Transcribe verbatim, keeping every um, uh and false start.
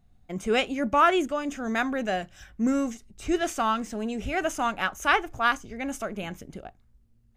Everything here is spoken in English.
into it, your body's going to remember the moves to the song. So when you hear the song outside of class, you're going to start dancing to it.